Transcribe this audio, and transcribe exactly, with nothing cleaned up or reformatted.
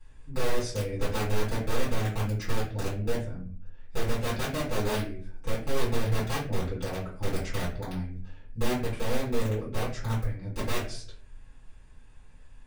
They say that they want to go back on the trip line with him, and that they did not believe that Oliver did want a dog on the trap line, knew but very little about trapping at the best.